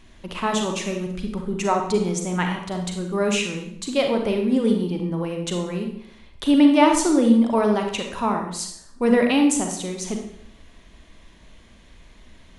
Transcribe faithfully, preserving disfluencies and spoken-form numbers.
A casual trade with people who dropped in as they might have done to a grocery to get what they really needed in the way of jewelry, came in gasoline or electric cars, where their ancestors had